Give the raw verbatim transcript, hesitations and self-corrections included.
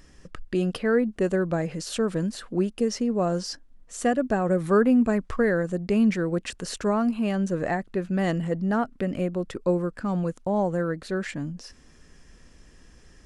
being carried thither by his servants, weak as he was, set about averting by prayer the danger which the strong hands of active men had not been able to overcome with all their exertions.